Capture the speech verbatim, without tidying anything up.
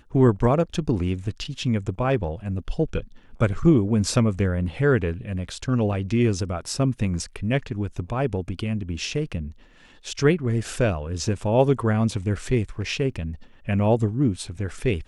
who were brought up to believe the teaching of the Bible and the pulpit, but who, when some of their inherited and external ideas about some things connected with the Bible began to be shaken, straightway fell as if all the grounds of their faith were shaken, and all the roots of their faith